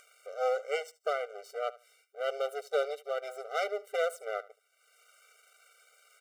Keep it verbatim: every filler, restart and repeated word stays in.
Äh, echt peinlich, ja. Wenn man sich da nicht mal diesen einen Vers merken.